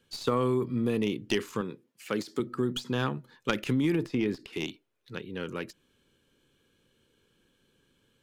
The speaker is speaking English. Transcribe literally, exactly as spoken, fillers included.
so many different Facebook groups now. Like, community is key. Like, you know, like